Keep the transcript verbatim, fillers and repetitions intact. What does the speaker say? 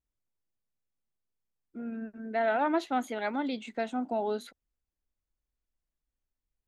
Mmh, bah, alors là, moi, je pense que c'est vraiment l'éducation qu'on reçoit.